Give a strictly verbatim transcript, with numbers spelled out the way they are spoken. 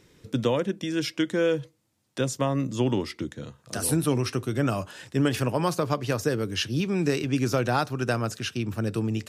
Bedeutet diese Stücke, das waren Solostücke? Also das sind Solostücke, genau. Den Mönch von Rommersdorf habe ich auch selber geschrieben. Der ewige Soldat wurde damals geschrieben von der Dominique